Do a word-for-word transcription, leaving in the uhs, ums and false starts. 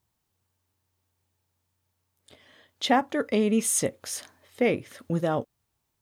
Chapter eighty-six, Faith Without